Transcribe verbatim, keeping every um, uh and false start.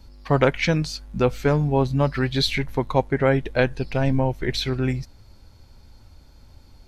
Productions, the film was not registered for copyright at the time of its release.